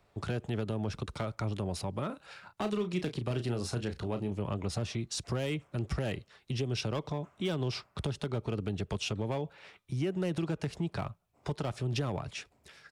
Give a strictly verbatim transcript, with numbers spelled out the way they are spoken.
konkretnie wiadomość kod ka- każdą osobę, a drugi taki bardziej na zasadzie, jak to ładnie mówią anglosasi, spray and pray. Idziemy szeroko i Janusz, ktoś tego akurat będzie potrzebował. I jedna i druga technika potrafią działać.